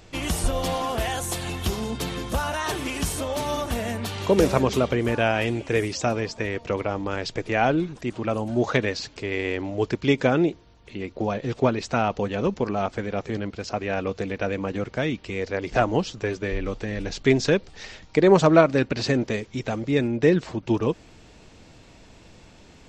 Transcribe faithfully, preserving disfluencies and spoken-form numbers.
Comenzamos la primera entrevista de este programa especial titulado Mujeres que multiplican, y el cual, el cual está apoyado por la Federación Empresarial Hotelera de Mallorca y que realizamos desde el Hotel Sprinsep. Queremos hablar del presente y también del futuro